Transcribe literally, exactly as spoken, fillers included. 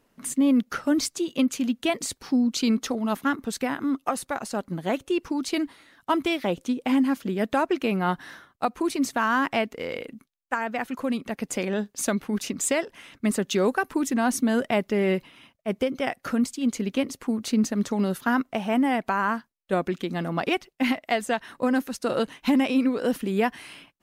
sådan en kunstig intelligens Putin toner frem på skærmen og spørger så den rigtige Putin, om det er rigtigt, at han har flere dobbeltgængere. Og Putin svarer, at øh, der er i hvert fald kun en, der kan tale som Putin selv, men så joker Putin også med, at, øh, at den der kunstige intelligens Putin, som tonede frem, at han er bare dobbeltgænger nummer et, altså underforstået, han er en ud af flere.